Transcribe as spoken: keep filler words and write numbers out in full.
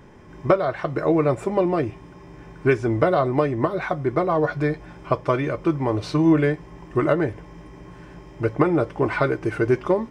بلع الحبة أولا ثم المي. لازم بلع المي مع الحبة بلعة وحدة، هالطريقة بتضمن السهولة والأمان. بتمنى تكون حلقتي فادتكم.